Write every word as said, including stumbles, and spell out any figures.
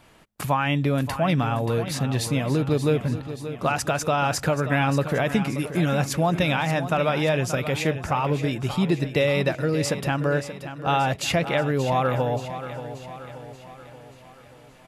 fine doing twenty mile loops and just, you know, loop, loop, loop, and glass, glass, glass, cover ground, look for, I think, you know, that's one thing I hadn't thought about yet is like, I should probably, the heat of the day, that early September, uh, check every water hole.